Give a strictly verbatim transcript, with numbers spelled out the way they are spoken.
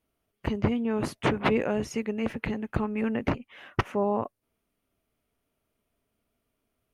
continues to be a significant community for